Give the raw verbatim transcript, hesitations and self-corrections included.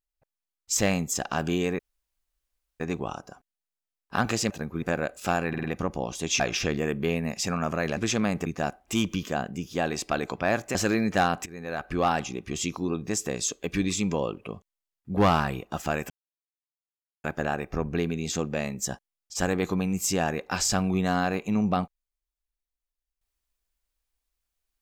senza avere adeguata. Anche se tranquilli per fare delle proposte, ci sai scegliere bene se non avrai la semplicemente vita tipica di chi ha le spalle coperte. La serenità ti renderà più agile, più sicuro di te stesso e più disinvolto. Guai a fare trapelare problemi di insolvenza, sarebbe come iniziare a sanguinare in un banco